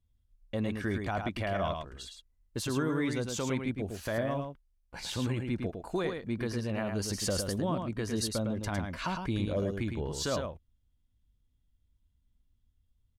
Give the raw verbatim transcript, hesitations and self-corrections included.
and they create copycat offers. It's a real reason that so many people fail, so many people quit because they didn't have the success they want, because they spend their time copying other people. So